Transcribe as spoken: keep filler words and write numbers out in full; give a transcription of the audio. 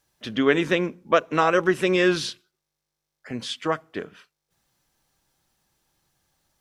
to do anything, but not everything is constructive.